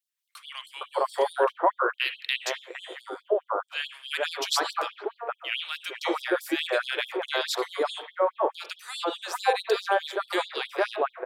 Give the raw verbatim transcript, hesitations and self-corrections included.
quote unquote recovered and, and do more, then why not just let them, you know, let them do their thing and let everybody else go home. But the problem is that it doesn't always work out like that.